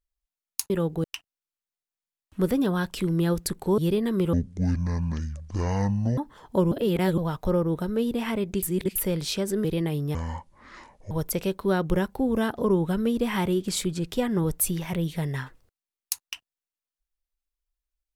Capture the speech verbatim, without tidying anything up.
mĩrongo Mũthenya wa kiumia ũtukũ igĩrĩ na mĩrongo ĩna na ithano oru ĩragwo gũgakorwo rũgamĩire harĩ digrii Celsius mĩrongo na inya. Ũhotekeku wa mbura kuura ũrũgamĩire harĩ gĩcunjĩ kĩa noti harĩ igana.